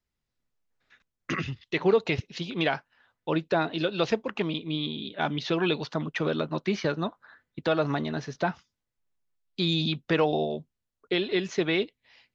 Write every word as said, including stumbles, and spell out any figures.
Te juro que sí, mira, ahorita, y lo, lo sé porque mi, mi, a mi suegro le gusta mucho ver las noticias, ¿no? Y todas las mañanas está. Y, pero él, él se ve.